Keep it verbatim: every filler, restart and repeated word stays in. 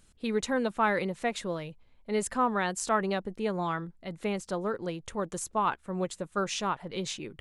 He returned the fire ineffectually, and his comrades, starting up at the alarm, advanced alertly toward the spot from which the first shot had issued.